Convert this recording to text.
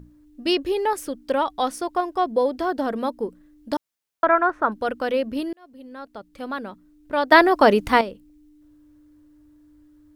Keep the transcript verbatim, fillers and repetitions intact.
ବିଭିନ୍ନ ସୂତ୍ର ଅଶୋକଙ୍କ ବୌଦ୍ଧଧର୍ମକୁ ଧର୍ମାନ୍ତରଣ ସମ୍ପର୍କରେ ଭିନ୍ନ ଭିନ୍ନ ତଥ୍ୟମାନ ପ୍ରଦାନ କରିଥାଏ ।